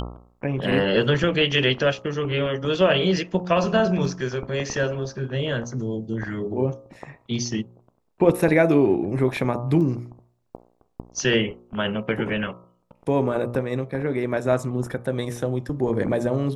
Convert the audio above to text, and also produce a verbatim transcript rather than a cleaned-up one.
Entendi. É, eu não joguei direito, eu acho que eu joguei umas duas horinhas e por causa das músicas, eu conheci as músicas bem antes do, do jogo Pô, em si. Pô, tá ligado um jogo chamado Doom? Sei, mas nunca joguei não. Pô, mano, eu também nunca joguei, mas as músicas também são muito boas, velho. Mas é um